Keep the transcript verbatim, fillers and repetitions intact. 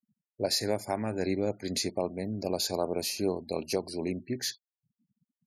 La seva fama deriva principalment de la celebració dels Jocs Olímpics.